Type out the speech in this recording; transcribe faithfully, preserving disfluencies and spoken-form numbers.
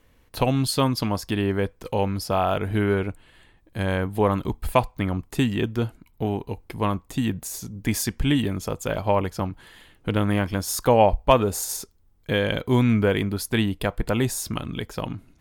Thomson som har skrivit om så här hur eh, våran uppfattning om tid och, och våran tidsdisciplin så att säga har liksom, hur den egentligen skapades eh, under industrikapitalismen liksom.